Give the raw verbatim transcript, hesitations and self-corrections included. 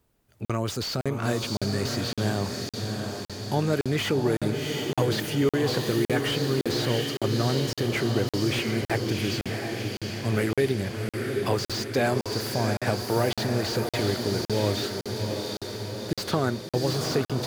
when I was the same age my niece is now. On that initial reading, I was furious at the reactionary assault on nineteenth century revolutionary activism. On rereading it, I was astounded to find how bracingly satirical it was. This time, I wasn't seeking